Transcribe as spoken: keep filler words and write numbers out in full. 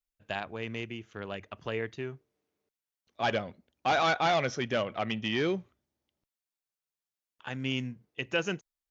that way maybe for like a play or two? I don't. I, I, I honestly don't. I mean, do you? I mean, it doesn't